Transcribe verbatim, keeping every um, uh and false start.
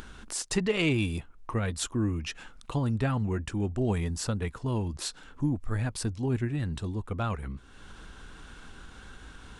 "It's today!" cried Scrooge, calling downward to a boy in Sunday clothes, who perhaps had loitered in to look about him.